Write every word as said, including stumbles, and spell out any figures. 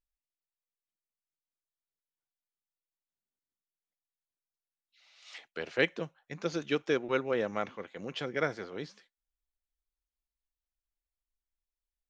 Perfecto. Entonces yo te vuelvo a llamar, Jorge. Muchas gracias, ¿oíste?